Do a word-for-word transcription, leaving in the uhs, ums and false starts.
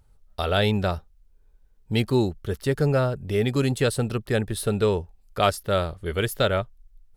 అలా అయిందా? మీకు ప్రత్యేకంగా దేని గురించి అసంతృప్తి అనిపిస్తోందో కాస్త వివరిస్తారా?